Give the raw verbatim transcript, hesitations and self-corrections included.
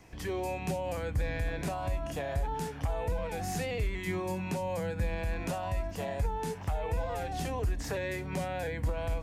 You more than I can. I wanna see you more than I can. I want you to take my breath